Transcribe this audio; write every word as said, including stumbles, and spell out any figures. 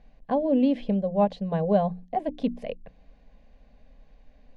I will leave him the watch in my will as a keepsake.